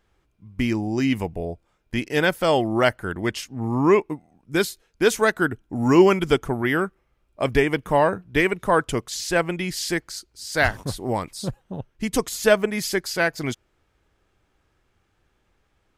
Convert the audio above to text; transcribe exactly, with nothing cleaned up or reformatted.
unbelievable. The N F L record, which ru- this this record ruined the career of David Carr. David Carr took seventy-six sacks once. He took seventy-six sacks in his